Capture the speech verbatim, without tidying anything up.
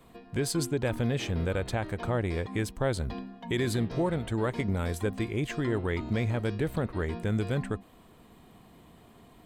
This is the definition that a tachycardia is present. It is important to recognize that the atria rate may have a different rate than the ventricle.